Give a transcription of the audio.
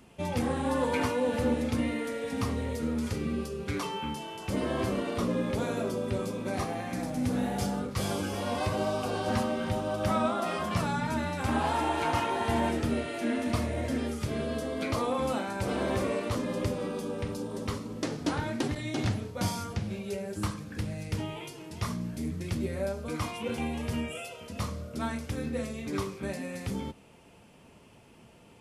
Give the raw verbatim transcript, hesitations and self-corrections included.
Like the day we met.